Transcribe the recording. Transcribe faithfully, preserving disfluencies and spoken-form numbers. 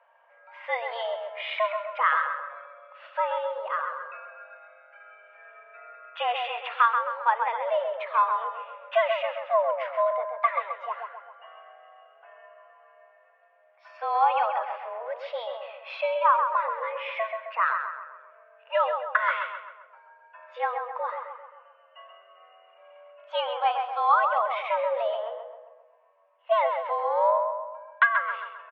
肆意生长飞扬。这是偿还的历程，这是付出的代价。所有的福气需要慢慢生长，用爱浇灌。敬畏所有生灵，愿福